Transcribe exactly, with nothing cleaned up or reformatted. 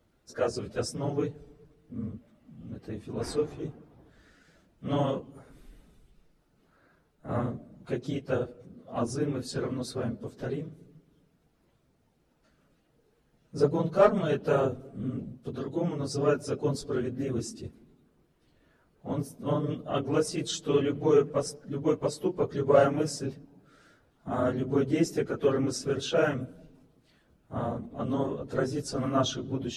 сказывать основы этой философии. Но а, какие-то азы мы все равно с вами повторим. Закон кармы — это по-другому называется закон справедливости. Он, он огласит, что любой, любой поступок, любая мысль, любое действие, которое мы совершаем, оно отразится на наших будущих